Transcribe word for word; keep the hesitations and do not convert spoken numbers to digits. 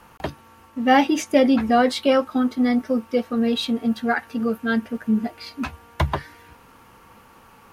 There he studied large-scale continental deformation interacting with mantle convection.